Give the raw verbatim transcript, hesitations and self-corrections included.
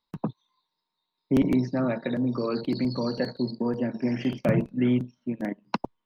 He is now academy goalkeeping coach at Football Championship side Leeds United.